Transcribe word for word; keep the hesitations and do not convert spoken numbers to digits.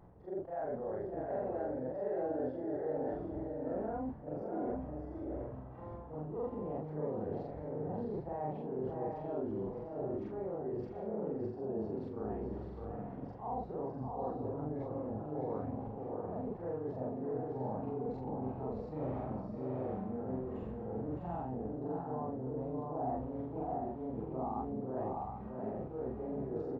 Two categories, depending on the material that you're in them. Minimum and steel. When looking at trailers, manufacturers will tell you that a trailer is only as good as its frame. It's also important to understand flooring. Many trailers have good flooring, which can become sand, mud, and dirt. Over time, if the flooring remains wet, it can begin to rot and break. Even for a dangerous